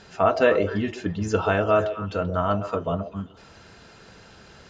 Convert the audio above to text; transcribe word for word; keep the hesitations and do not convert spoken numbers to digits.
Vater erhielt für diese Heirat unter nahen Verwandten